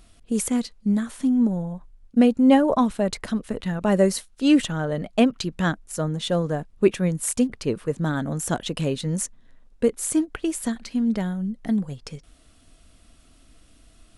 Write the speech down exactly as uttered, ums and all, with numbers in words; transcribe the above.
He said nothing more, made no offer to comfort her by those futile and empty pats on the shoulder which were instinctive with man on such occasions, but simply sat him down and waited.